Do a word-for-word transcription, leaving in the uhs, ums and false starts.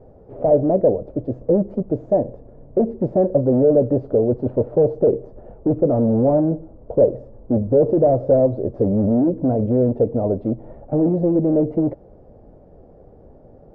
five megawatts, which is eighty percent. eighty percent of the Yola Disco, which is for four states, we put on one place. We built it ourselves. It's a unique Nigerian technology, and we're using it in eighteen countries.